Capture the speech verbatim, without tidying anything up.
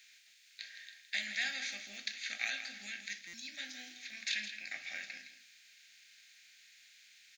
Ein Werbeverbot für Alkohol wird niemanden vom Trinken abhalten.